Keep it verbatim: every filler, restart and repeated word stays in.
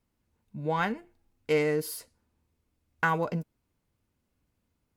One is our